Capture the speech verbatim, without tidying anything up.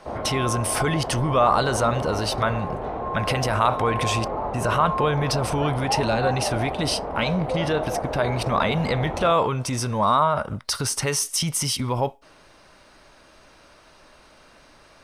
Tiere sind völlig drüber, allesamt. Also ich meine, man kennt ja Hardboiled-Geschichten. Diese Hardboiled-Metaphorik wird hier leider nicht so wirklich eingegliedert. Es gibt eigentlich nur einen Ermittler und diese Noir-Tristesse zieht sich überhaupt